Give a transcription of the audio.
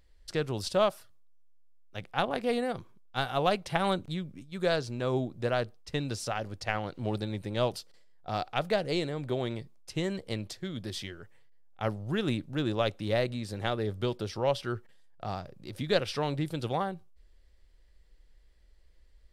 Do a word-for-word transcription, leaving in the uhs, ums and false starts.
schedule is tough. Like, I like A and M. I, I like talent. You you guys know that I tend to side with talent more than anything else. Uh, I've got A and M going ten and two this year. I really, really like the Aggies and how they have built this roster. Uh, if you got a strong defensive line,